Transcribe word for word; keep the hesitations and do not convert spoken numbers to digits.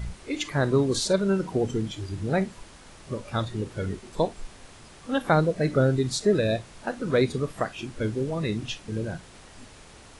Each candle was seven and a quarter inches in length, not counting the cone at the top, and I found that they burned in still air at the rate of a fraction over one inch in an hour.